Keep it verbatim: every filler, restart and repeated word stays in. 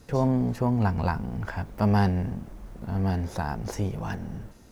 ช่วงช่วงหลังๆครับประมาณประมาณ สามสี่ วัน